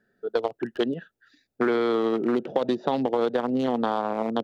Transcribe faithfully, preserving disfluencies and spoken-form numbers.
d'avoir pu le tenir. Le, le trois décembre dernier, on a, on a